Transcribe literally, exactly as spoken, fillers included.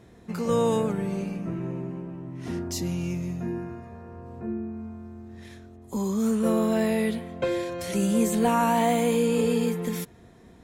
Glory to you. Oh Lord, please light